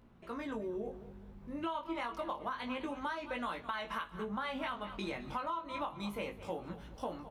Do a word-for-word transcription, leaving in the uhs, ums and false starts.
ก็ไม่รู้รอบที่แล้วก็บอกว่าอันนี้ดูไหม้ไปหน่อยปลายผักดูไหม้ให้เอามาเปลี่ยนพอรอบนี้บอกมีเศษผมผม